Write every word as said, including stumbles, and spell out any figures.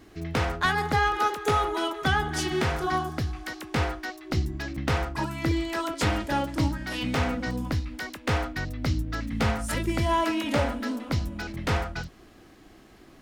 あなたの友達と恋落ちた時のセピア色の